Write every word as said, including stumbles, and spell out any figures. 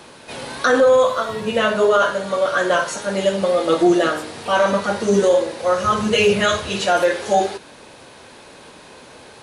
Ano ang ginagawa ng mga anak sa kanilang mga magulang para makatulong, or how do they help each other cope